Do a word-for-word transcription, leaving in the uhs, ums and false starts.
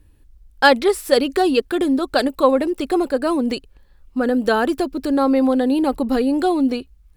Address సరిగ్గా ఎక్కడుందో కనుక్కోవడం తికమకగా ఉంది. మనం దారి తప్పుతున్నామేమోనని నాకు భయంగా ఉంది.